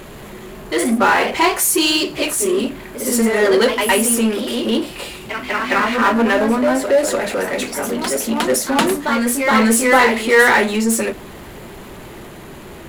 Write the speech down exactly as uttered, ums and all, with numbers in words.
This is by Pexi Pixie. This is their lip icing cake. I don't have another one like this, so I feel like I should probably just keep this one. And this is by Pure. I use this in a